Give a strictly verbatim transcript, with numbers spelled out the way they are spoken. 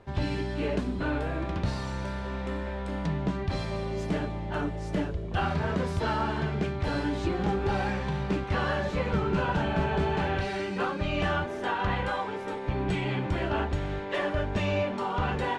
Get burned. Step out, step out of the sun, because you learn, because you learn. On the outside, always looking in, will I ever be more than